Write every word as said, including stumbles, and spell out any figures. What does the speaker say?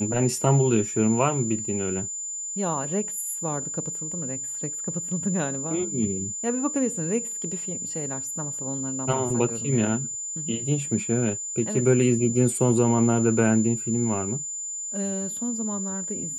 Ben İstanbul'da yaşıyorum. Var mı bildiğin öyle? Ya Rex vardı, kapatıldı mı Rex? Rex kapatıldı galiba. Hmm. Ya bir bakabilirsin, Rex gibi film şeyler, sinema salonlarından Tamam bahsediyorum bakayım yani. ya. Hı hı. İlginçmiş evet. Peki Evet. böyle izlediğin son zamanlarda beğendiğin film var mı? Ee, son zamanlarda